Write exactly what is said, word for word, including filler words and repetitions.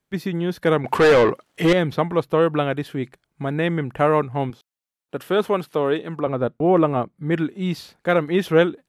B C News Karam Creole, A M sample story blanga this week. My name is Tyrone Holmes. That first one story in blanga that war langa Middle East, Karam Israel,